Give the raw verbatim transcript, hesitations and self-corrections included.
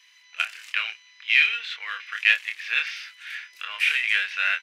either don't use or forget exists, but I'll show you guys that